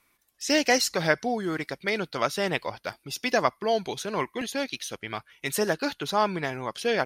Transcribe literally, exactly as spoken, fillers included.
See käis ka ühe puujuurikat meenutava seene kohta, mis pidavat ploompuu sõnul küll söögiks sobima, ent selle kõhtu saamine nõuab sööjalt